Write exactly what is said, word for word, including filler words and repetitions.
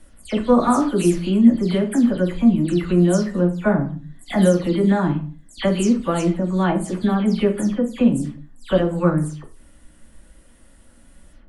It will also be seen that the difference of opinion between those who affirm and those who deny that these bodies of light is not a difference of things, but of words.